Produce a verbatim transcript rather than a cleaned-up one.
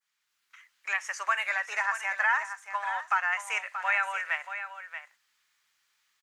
Se supone que la tiras hacia atrás como para decir voy a volver.